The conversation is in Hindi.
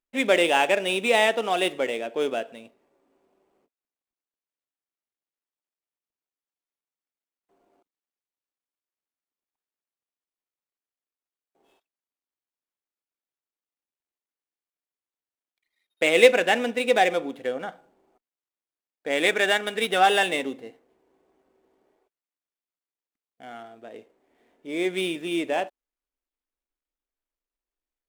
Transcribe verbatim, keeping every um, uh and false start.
भी बढ़ेगा, अगर नहीं भी आया तो नॉलेज बढ़ेगा, कोई बात नहीं। पहले प्रधानमंत्री के बारे में पूछ रहे हो ना? पहले प्रधानमंत्री जवाहरलाल नेहरू थे। हाँ भाई, ये भी इजी था।